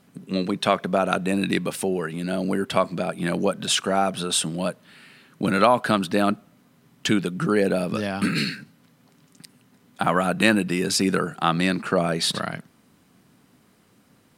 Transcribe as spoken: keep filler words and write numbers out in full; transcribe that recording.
when we talked about identity before, you know, and we were talking about, you know, what describes us and what, when it all comes down to the grit of it, yeah. our identity is either I'm in Christ, right,